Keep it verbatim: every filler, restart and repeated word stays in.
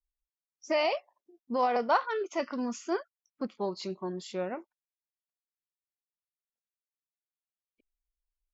Şey, bu arada hangi takımlısın? Futbol için konuşuyorum.